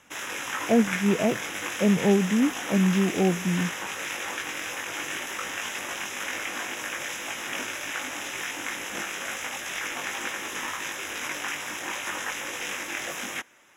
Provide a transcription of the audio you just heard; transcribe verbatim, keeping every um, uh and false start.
S G X, M O D, and U O B.